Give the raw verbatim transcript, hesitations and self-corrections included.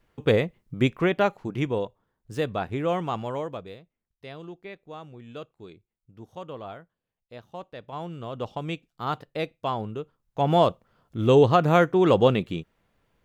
ৰূপে বিক্ৰেতাক সুধিব যে বাহিৰৰ মামৰৰ বাবে তেওঁলোকে কোৱা মূল্যতকৈ দুশ ডলাৰ (এশ ত্ৰেপন্ন দশমিক আঠ এক পাউণ্ড) কমত লৌহাধাৰটো ল'ব নেকি।